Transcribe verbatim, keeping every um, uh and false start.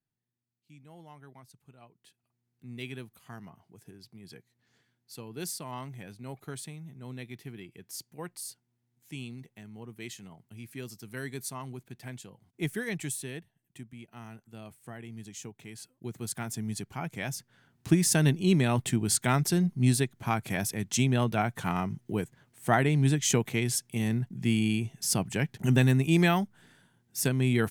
he no longer wants to put out negative karma with his music. So this song has no cursing and no negativity. It's sports themed and motivational. He feels it's a very good song with potential. If you're interested to be on the Friday Music Showcase with Wisconsin Music Podcast, please send an email to wisconsin music podcast at gmail dot com with Friday Music Showcase in the subject. And then in the email, send me your